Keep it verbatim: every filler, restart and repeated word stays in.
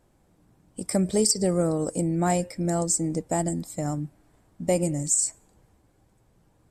He completed a role in Mike Mills' independent film "Beginners".